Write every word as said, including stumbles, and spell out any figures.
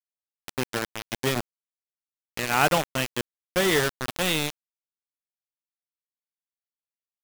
And I don't think it's fair for me